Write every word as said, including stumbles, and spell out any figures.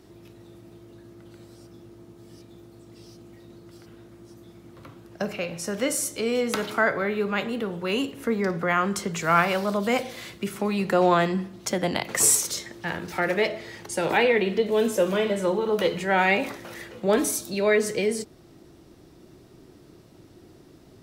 Okay, so this is the part where you might need to wait for your brown to dry a little bit before you go on to the next um, part of it. So I already did one, so mine is a little bit dry. Once yours is